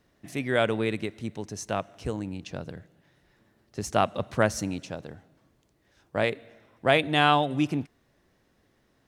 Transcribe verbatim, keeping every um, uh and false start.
figure out a way to get people to stop killing each other, to stop oppressing each other, right? Right now, we can